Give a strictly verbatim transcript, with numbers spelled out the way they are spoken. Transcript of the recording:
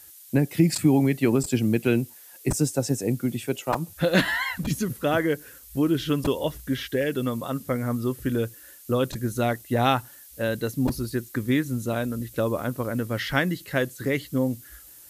ne, Kriegsführung mit juristischen Mitteln. Ist es das jetzt endgültig für Trump? Diese Frage wurde schon so oft gestellt und am Anfang haben so viele Leute gesagt, ja, äh, das muss es jetzt gewesen sein und ich glaube einfach eine Wahrscheinlichkeitsrechnung